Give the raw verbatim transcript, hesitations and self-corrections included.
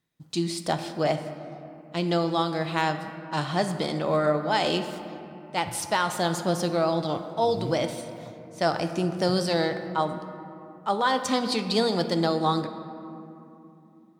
do stuff with. I no longer have a husband or a wife, that spouse that I'm supposed to grow old, old with. So I think those are, a, a lot of times you're dealing with the no longer